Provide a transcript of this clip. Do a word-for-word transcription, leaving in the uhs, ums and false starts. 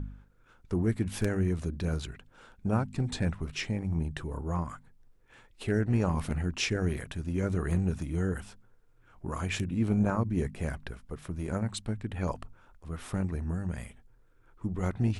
The wicked fairy of the desert, not content with chaining me to a rock, carried me off in her chariot to the other end of the earth, where I should even now be a captive but for the unexpected help of a friendly mermaid, who brought me